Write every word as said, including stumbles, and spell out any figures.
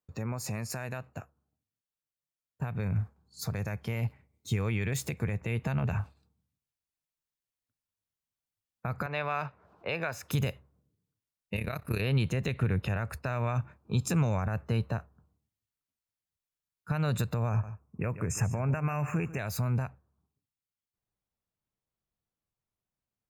とても繊細だった。多分、それだけ気を許してくれていたのだ。あかねは絵が好きで、描く絵に出てくるキャラクターはいつも笑っていた。彼女とはよくシャボン玉を吹いて遊んだ。